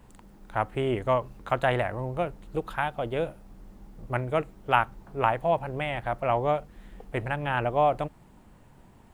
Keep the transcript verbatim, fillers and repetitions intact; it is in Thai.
ครับพี่ก็เข้าใจแหละมันก็ลูกค้าก็เยอะมันก็หลากหลายพ่อพันแม่ครับเราก็เป็นพนักงานแล้วก็ต้อง